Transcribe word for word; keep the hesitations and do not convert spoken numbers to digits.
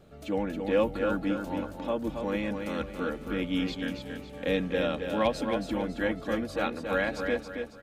joining Dale Kirby on a public land hunt for a Big Eastern. And uh, we're also going to join Greg Clemens out in Nebraska.